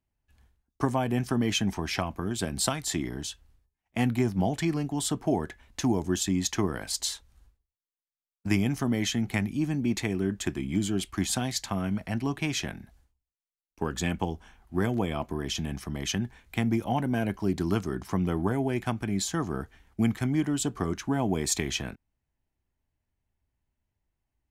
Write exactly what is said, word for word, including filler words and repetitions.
provide information for shoppers and sightseers, and give multilingual support to overseas tourists. The information can even be tailored to the user's precise time and location. For example, railway operation information can be automatically delivered from the railway company's server when commuters approach railway stations.